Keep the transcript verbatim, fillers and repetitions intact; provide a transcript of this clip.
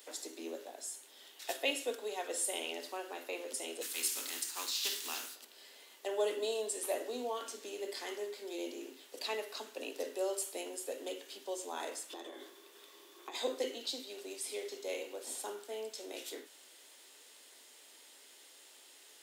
for us to be with us. At Facebook, we have a saying, and it's one of my favorite sayings at Facebook, and it's called Shift Love. And what it means is that we want to be the kind of community, the kind of company that builds things that make people's lives better. I hope that each of you leaves here today with something to make your